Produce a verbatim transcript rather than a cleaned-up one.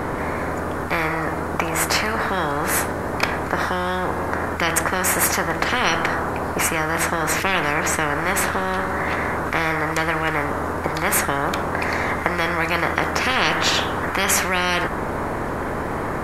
in these two holes, the hole that's closest to the top, you see how this hole is further, so in this hole and another one in, in this hole, and then we're going to attach this rod